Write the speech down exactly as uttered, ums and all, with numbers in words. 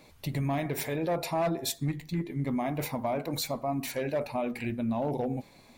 Die Gemeinde Feldatal ist Mitglied im Gemeindeverwaltungsverband Feldatal-Griebenau-Romrod.